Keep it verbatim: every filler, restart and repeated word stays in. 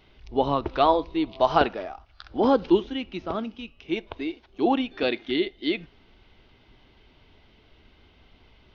वह गांव से बाहर गया। वह दूसरे किसान के खेत से चोरी करके एक